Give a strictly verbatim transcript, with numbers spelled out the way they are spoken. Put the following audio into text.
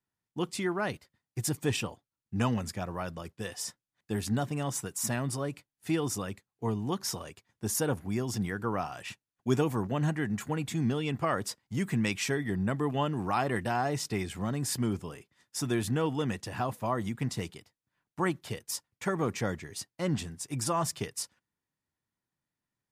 Look to your right. It's official. No one's got a ride like this. There's nothing else that sounds like, feels like, or looks like the set of wheels in your garage. With over one hundred twenty-two million parts, you can make sure your number one ride or die stays running smoothly. So there's no limit to how far you can take it. Brake kits, turbochargers, engines, exhaust kits.